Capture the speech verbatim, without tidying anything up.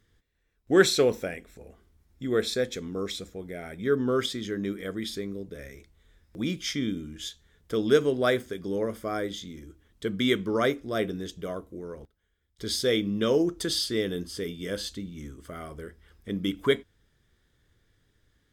We're so thankful. You are such a merciful God. Your mercies are new every single day. We choose to live a life that glorifies you, to be a bright light in this dark world, to say no to sin and say yes to you, Father, and be quick